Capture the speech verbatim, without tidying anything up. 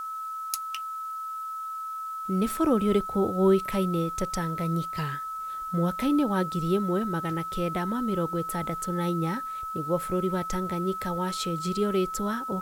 Nĩ bũrũri ũrĩkũ ũĩkaine ta Tanganyika? Mwaka-inĩ wa ngiri ĩmwe magana kenda ma mĩrongo ĩtandatũ na inya nĩguo bũrũri wa Tanganyika wacenjirio rĩtwa